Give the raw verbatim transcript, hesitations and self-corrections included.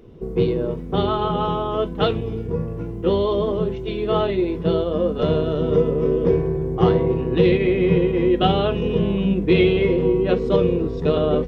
Wir hatten durch die weite Welt ein Leben, wie es uns gab.